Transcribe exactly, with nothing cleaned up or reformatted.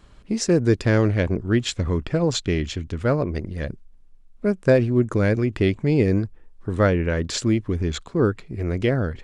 He said the town hadn't reached the hotel stage of development yet, but that he would gladly take me in, provided I'd sleep with his clerk in the garret.